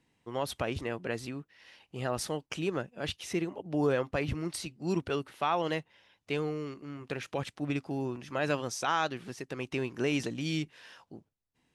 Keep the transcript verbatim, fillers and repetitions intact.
no nosso país, né, o Brasil, em relação ao clima, eu acho que seria uma boa. É um país muito seguro, pelo que falam, né? Tem um, um transporte público dos mais avançados, você também tem o inglês ali,